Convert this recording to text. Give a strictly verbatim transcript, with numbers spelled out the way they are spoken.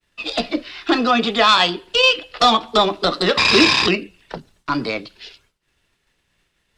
I'm going to die. I'm dead.